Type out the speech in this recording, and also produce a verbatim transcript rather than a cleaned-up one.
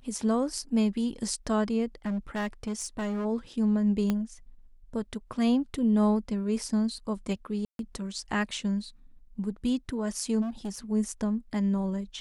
His laws may be studied and practiced by all human beings, but to claim to know the reasons of the Creator's actions would be to assume his wisdom and knowledge.